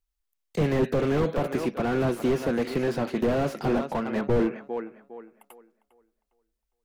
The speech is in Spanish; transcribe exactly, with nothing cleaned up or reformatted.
En el torneo participarán las diez selecciones afiliadas a la Conmebol.